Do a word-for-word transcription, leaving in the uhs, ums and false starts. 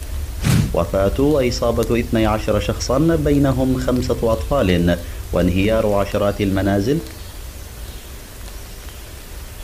وفاة وإصابة اثني عشر شخصا بينهم خمسة أطفال وانهيار عشرات المنازل